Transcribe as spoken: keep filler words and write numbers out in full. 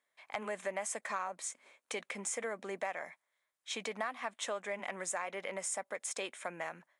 and with Vanessa Cobbs, did considerably better. She did not have children and resided in a separate state from them,